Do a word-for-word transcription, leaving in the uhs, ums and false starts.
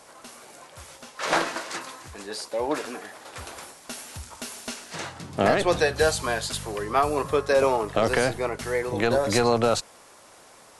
And just throw it in there. All That's right. what that dust mask is for. You might want to put that on because okay. this is going to create a little get, dust. Get a little dust.